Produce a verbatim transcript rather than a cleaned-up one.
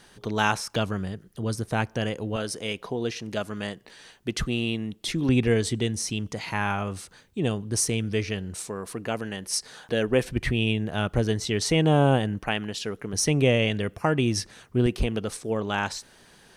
the last government was the fact that it was a coalition government between two leaders who didn't seem to have, you know, the same vision for, for governance. The rift between uh, President Sirisena and Prime Minister Wickremesinghe and their parties really came to the fore last